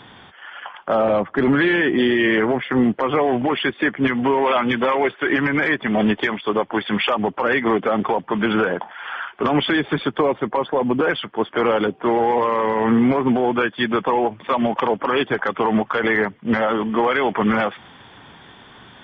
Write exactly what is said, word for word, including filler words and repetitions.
в Кремле, и, в общем, пожалуй, в большей степени было недовольство именно этим, а не тем, что, допустим, Шаба проигрывает, а Анклав побеждает. Потому что если ситуация пошла бы дальше по спирали, то можно было дойти до того самого кровопролития, о котором коллега говорил, упоминал